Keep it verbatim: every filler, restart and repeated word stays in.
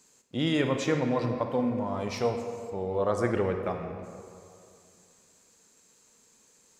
И вообще мы можем потом еще разыгрывать там